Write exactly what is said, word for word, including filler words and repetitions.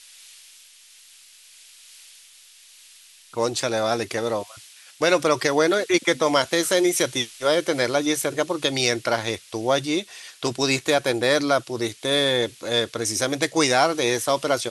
Cónchale, vale, qué broma. Bueno, pero qué bueno y que tomaste esa iniciativa de tenerla allí cerca porque mientras estuvo allí, tú pudiste atenderla, pudiste eh, precisamente cuidar de esa operación